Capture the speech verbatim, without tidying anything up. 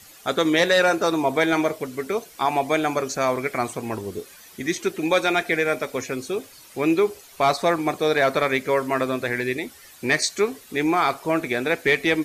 ಅಥವಾ ಮೇಲೆ ಇರೋಂಥ ಒಂದು ಮೊಬೈಲ್ ನಂಬರ್ ಕೊಟ್ಬಿಟ್ಟು ಆ ಮೊಬೈಲ್ ನಂಬರ್ಗೆ ಸಹ ಅವ್ರಿಗೆ ಟ್ರಾನ್ಸ್ಫರ್ ಮಾಡ್ಬೋದು. ಇದಿಷ್ಟು ತುಂಬ ಜನ ಕೇಳಿರೋಂಥ ಕ್ವಶನ್ಸು. ಒಂದು, ಪಾಸ್ವರ್ಡ್ ಮರ್ತೋದ್ರೆ ಯಾವ ಥರ ರಿಕವರ್ ಮಾಡೋದು ಅಂತ ಹೇಳಿದ್ದೀನಿ. ನೆಕ್ಸ್ಟು ನಿಮ್ಮ ಅಕೌಂಟ್ಗೆ ಅಂದರೆ ಪೇ ಟಿ ಎಮ್